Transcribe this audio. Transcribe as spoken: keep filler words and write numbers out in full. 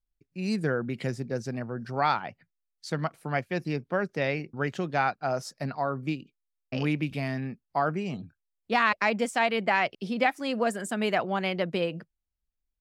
either because it doesn't ever dry. So my, for my fiftieth birthday, Rachel got us an R V. And we began RVing. Yeah, I decided that he definitely wasn't somebody that wanted a big